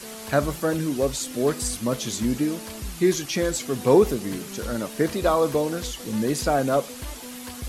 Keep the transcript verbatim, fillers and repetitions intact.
Have a friend who loves sports as much as you do? Here's a chance for both of you to earn a fifty dollars bonus when they sign up